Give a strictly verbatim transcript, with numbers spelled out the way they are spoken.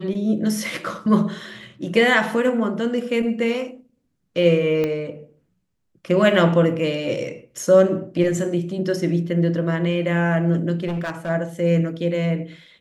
li- no sé cómo, y queda afuera un montón de gente eh, que bueno, porque son, piensan distintos, se visten de otra manera, no, no quieren casarse, no quieren